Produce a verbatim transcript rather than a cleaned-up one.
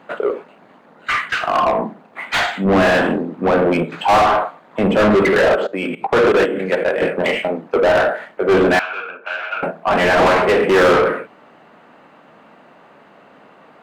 Um, when when we talk in terms of trips, the quicker that you can get that information, the better. If there's an active infection on your network, if you're